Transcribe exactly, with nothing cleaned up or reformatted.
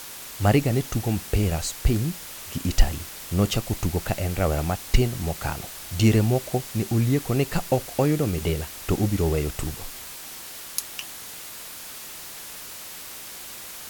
Mariga ne tugo mpira Spain gi Italy. Nochako tugo ka en rawera matin mokalo. Diere moko ne olieko ni ka ok oyudo midila to obiro weyo tugo.